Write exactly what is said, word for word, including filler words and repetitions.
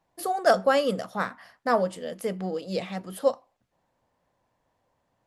松的观影的话，那我觉得这部也还不错。